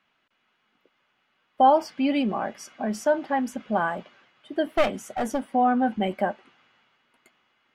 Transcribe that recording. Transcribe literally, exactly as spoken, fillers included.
False beauty marks are sometimes applied to the face as a form of makeup.